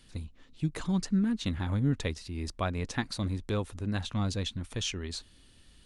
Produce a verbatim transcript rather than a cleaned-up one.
You can't imagine how irritated he is by the attacks on his bill for the nationalisation of fisheries.